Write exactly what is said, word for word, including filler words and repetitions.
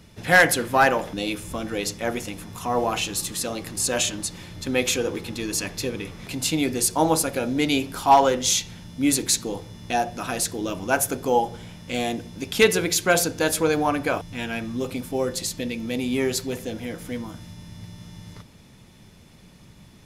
Parents are vital. They fundraise everything from car washes to selling concessions to make sure that we can do this activity. Continue this almost like a mini college music school at the high school level. That's the goal, and the kids have expressed that that's where they want to go, and I'm looking forward to spending many years with them here at Fremont.